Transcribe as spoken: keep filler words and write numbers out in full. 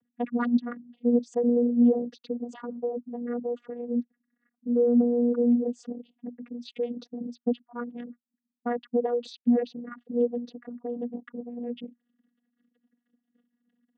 At one time he was suddenly yielded to his humble and noble friend, murmuring grievously at the constraint that was put upon him, but without spirit enough even to complain of it with energy.